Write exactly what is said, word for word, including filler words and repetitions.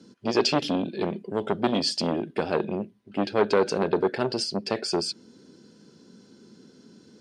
Dieser Titel, im Rockabilly-Stil gehalten, gilt heute als einer der bekanntesten Texas-